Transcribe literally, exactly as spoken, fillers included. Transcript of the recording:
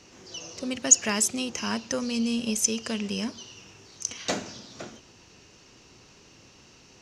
तो मेरे पास ब्रश नहीं था तो मैंने ऐसे ही कर लिया।